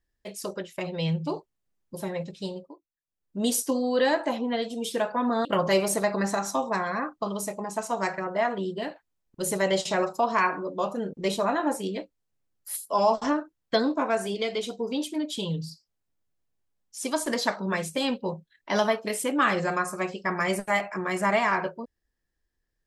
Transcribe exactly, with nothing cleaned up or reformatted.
de sopa de fermento, o fermento químico. Mistura, termina ali de misturar com a mão. Pronto, aí você vai começar a sovar. Quando você começar a sovar, que ela der a liga, você vai deixar ela forrada, bota, deixa lá na vasilha, forra, tampa a vasilha, deixa por vinte minutinhos. Se você deixar por mais tempo, ela vai crescer mais, a massa vai ficar mais, mais areada por